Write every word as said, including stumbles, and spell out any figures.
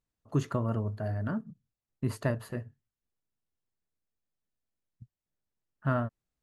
कुछ कवर होता है ना, इस टाइप से। हाँ